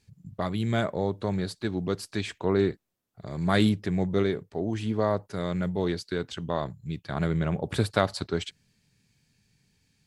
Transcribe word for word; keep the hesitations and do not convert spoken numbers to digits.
bavíme o tom, jestli vůbec ty školy mají ty mobily používat, nebo jestli je třeba mít, já nevím, jenom o přestávce to ještě